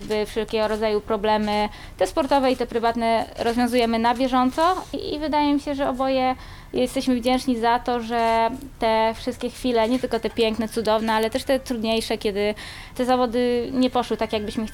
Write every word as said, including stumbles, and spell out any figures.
Wszelkiego rodzaju problemy, te sportowe i te prywatne, rozwiązujemy na bieżąco i wydaje mi się, że oboje jesteśmy wdzięczni za to, że te wszystkie chwile, nie tylko te piękne, cudowne, ale też te trudniejsze, kiedy te zawody nie poszły tak, jakbyśmy chcieli,